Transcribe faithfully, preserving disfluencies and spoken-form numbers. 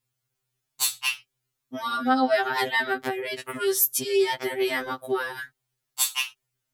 Moo ma oweko alama pa Red Cross tye yat ariya makwar.